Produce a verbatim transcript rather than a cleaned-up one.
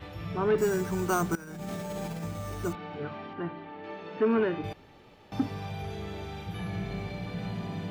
마음에 드는 정답을 주셨어요. 네, 질문해주세요.